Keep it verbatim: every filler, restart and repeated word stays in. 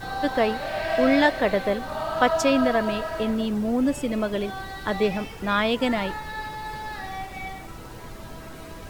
കൈ, ഉള്ള കടതൽ, പച്ചൈ നിറമേ എന്നീ മൂന്ന് സിനിമകളിൽ അദ്ദേഹം നായകനായി.